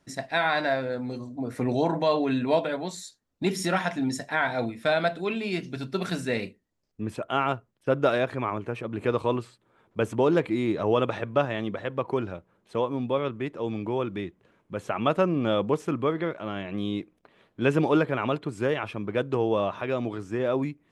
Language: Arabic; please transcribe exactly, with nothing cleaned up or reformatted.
مسقعه انا م- في الغربه والوضع، بص نفسي راحت للمسقعه قوي، فما تقول لي بتطبخ ازاي؟ مسقعه؟ تصدق يا اخي ما عملتهاش قبل كده خالص. بس بقول لك ايه، هو انا بحبها يعني، بحب اكلها سواء من بره البيت او من جوه البيت. بس عامه بص، البرجر انا يعني لازم اقول لك انا عملته ازاي، عشان بجد هو حاجه مغذيه قوي.